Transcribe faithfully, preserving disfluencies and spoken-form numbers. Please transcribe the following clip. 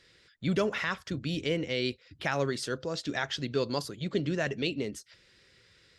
You don't have to be in a calorie surplus to actually build muscle. You can do that at maintenance.